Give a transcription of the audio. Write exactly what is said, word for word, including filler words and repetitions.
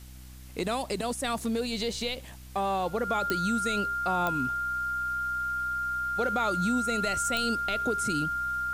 It don't it don't sound familiar just yet. Uh, what about the using um? What about using that same equity